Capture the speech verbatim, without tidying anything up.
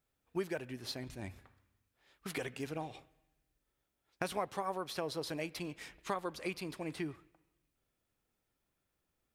We've got to do the same thing. We've got to give it all. That's why Proverbs tells us in eighteen, Proverbs eighteen twenty-two,